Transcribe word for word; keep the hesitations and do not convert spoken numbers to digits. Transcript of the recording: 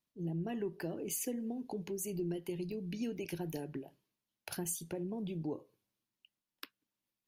La maloca est seulement composée de matériaux biodégradables, principalement du bois.